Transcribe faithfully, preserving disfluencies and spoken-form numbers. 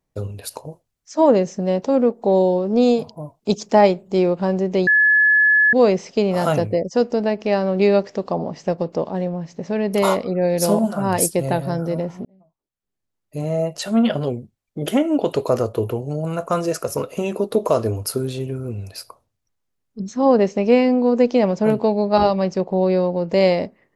るんですか？そうですね。トルコにあ、行きたいっていう感じで、すごい好きになっはい。ちゃって、ちょっとだけあの留学とかもしたことありまして、それでいあ、ろいろ、そうなんではい、行けたすね。感じですね。えー、ちなみに、あの、言語とかだとどんな感じですか？その英語とかでも通じるんですか？そうですね。言語的にはもうトはい。ルコ語が、まあ一応公用語で、